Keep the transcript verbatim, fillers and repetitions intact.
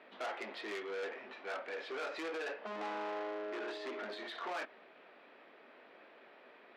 back into uh, into that bit. So that's the other the other sequence. It's quite